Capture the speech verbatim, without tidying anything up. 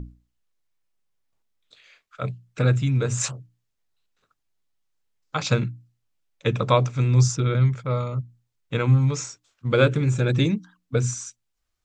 تلاتين بس. عشان اتقطعت في النص، فاهم؟ ف يعني هم بص، بدأت من سنتين بس.